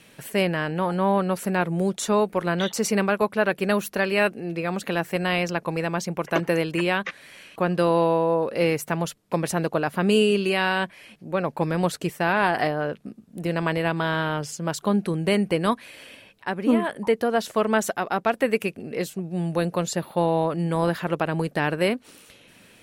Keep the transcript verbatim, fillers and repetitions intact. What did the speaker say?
cena, no, no, no cenar mucho por la noche. Sin embargo, claro, aquí en Australia, digamos que la cena es la comida más importante del día. Cuando eh, estamos conversando con la familia, bueno, comemos quizá eh, de una manera más, más contundente, ¿no? ¿Habría, de todas formas, a, aparte de que es un buen consejo no dejarlo para muy tarde,